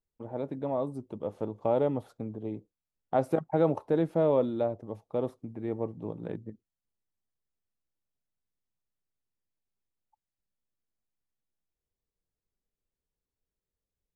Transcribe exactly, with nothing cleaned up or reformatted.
رحلات الجامعة قصدي بتبقى في القاهرة ما في اسكندرية. عايز تعمل حاجة مختلفة ولا هتبقى في القاهرة واسكندرية برضو ولا ايه الدنيا؟